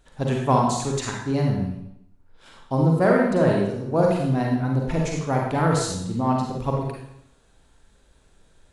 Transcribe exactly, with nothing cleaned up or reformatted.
had advanced to attack the enemy. On the very day that the working men and the Petrograd garrison demanded the public